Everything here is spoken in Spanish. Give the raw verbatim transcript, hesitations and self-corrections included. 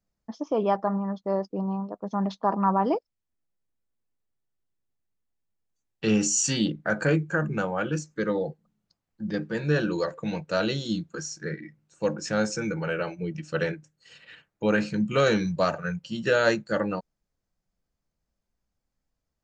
No sé si allá también ustedes tienen lo que son los carnavales. Eh, sí, acá hay carnavales, pero depende del lugar como tal y pues eh, for- se hacen de manera muy diferente. Por ejemplo, en Barranquilla hay carnavales